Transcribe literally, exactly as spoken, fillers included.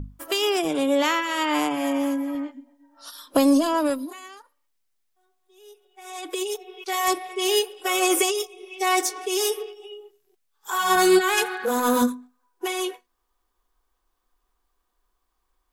feel alive when you're around me, baby. Drive me crazy, touch me all night long. Make